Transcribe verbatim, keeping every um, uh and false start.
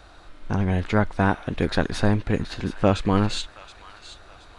And I'm going to drag that and do exactly the same, put it into the first minus.